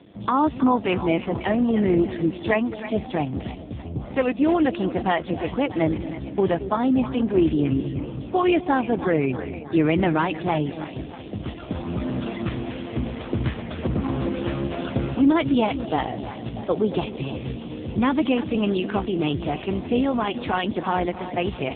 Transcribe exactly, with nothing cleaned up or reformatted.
Our small business has only moved from strength to strength. So if you're looking to purchase equipment or the finest ingredients, pour yourself a brew. You're in the right place. We might be experts, but we get it. Navigating a new coffee maker can feel like trying to pilot a spaceship.